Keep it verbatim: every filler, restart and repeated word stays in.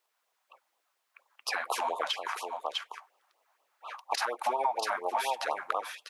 잘 구워가지고, 잘 구워가지고, 잘 구워가고 잘 먹을 수 있지 않을까?